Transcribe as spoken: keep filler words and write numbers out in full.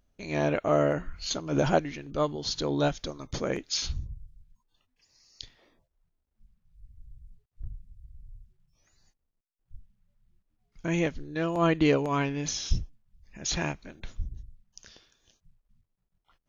at are some of the hydrogen bubbles still left on the plates. I have no idea why this has happened.